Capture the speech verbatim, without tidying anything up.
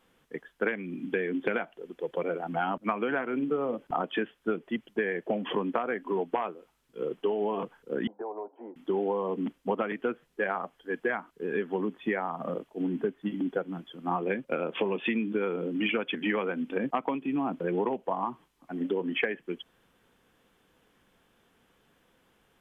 extrem de înțeleaptă, după părerea mea. În al doilea rând, acest tip de confruntare globală, două ideologii, două modalități de a vedea evoluția comunității internaționale, folosind mijloace violente, a continuat. Europa, anii două mii șaisprezece,